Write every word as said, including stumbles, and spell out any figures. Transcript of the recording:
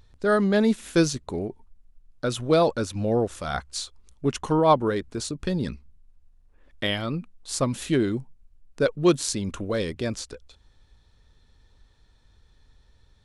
There are many physical as well as moral facts which corroborate this opinion, and some few that would seem to weigh against it.